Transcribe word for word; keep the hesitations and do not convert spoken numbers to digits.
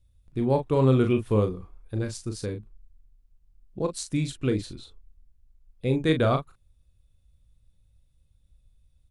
They walked on a little further, and Esther said, "What's these places? Ain't they dark?"